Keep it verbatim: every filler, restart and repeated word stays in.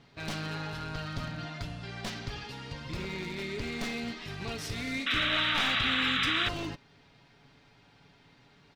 Masih